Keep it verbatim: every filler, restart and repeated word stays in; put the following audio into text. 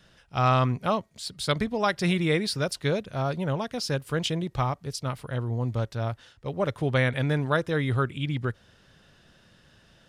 Um, oh, some people like Tahiti eighty, so that's good. Uh, you know, like I said, French indie pop, it's not for everyone, but uh, but what a cool band. And then right there you heard Edie Brick.